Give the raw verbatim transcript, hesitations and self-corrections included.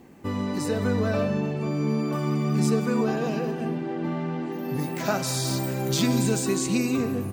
is everywhere, is everywhere, because Jesus is here.